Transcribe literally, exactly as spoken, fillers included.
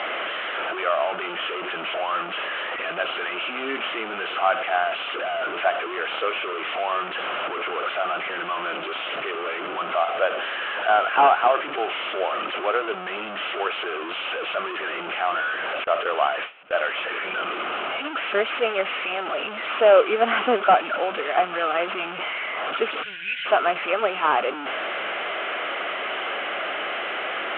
We are all being shaped and formed, and that's been a huge theme in this podcast, uh, the fact that we are socially formed, which we'll expand on here in a moment, just gave away one thought, but uh, how, how are people formed? What are the main forces that somebody's going to encounter throughout their life that are shaping them? I think first thing is family. So even as I've gotten older, I'm realizing just that my family had, and